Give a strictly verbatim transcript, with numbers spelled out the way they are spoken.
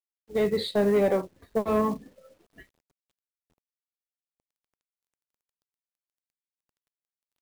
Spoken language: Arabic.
بعيد الشر يا رب. اه.